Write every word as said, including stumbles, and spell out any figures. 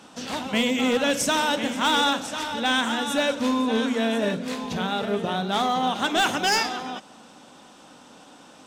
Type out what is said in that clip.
میرسد هر لحظه بوی کربلا. همه همه